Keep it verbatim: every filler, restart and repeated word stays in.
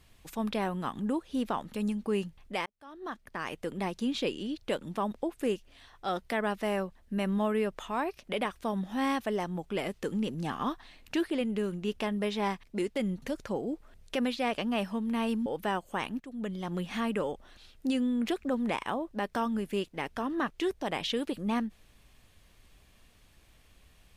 Phong trào ngọn đuốc hy vọng cho nhân quyền đã có mặt tại tượng đài chiến sĩ trận vong Úc Việt ở Caravel Memorial Park để đặt vòng hoa và làm một lễ tưởng niệm nhỏ trước khi lên đường đi Canberra biểu tình thất thủ. Canberra cả ngày hôm nay mộ vào khoảng trung bình là mười hai độ, nhưng rất đông đảo bà con người Việt đã có mặt trước tòa đại sứ Việt Nam.